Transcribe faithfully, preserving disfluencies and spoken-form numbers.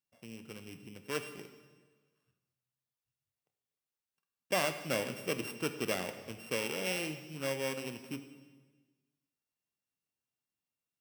you're going to need in the first place. But, no, instead of strip it out and say, hey, you know, we're only going to keep